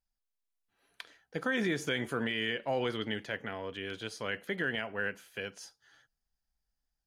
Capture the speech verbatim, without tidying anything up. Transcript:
The craziest thing for me, always with new technology, is just like figuring out where it fits.